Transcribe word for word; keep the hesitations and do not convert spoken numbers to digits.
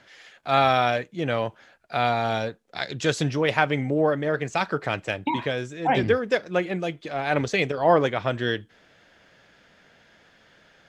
uh, you know, uh, I just enjoy having more American soccer content yeah, because it, they're, they're like, and like uh, Adam was saying, there are like a hundred,